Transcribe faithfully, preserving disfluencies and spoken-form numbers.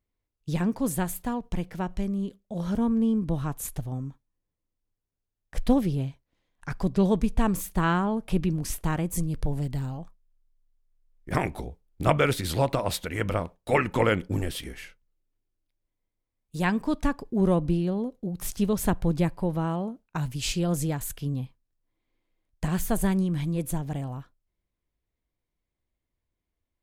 Janko zastal prekvapený ohromným bohatstvom. Kto vie, ako dlho by tam stál, keby mu starec nepovedal. Janko, naber si zlata a striebra, koľko len unesieš. Janko tak urobil, úctivo sa poďakoval a vyšiel z jaskyne. Tá sa za ním hneď zavrela.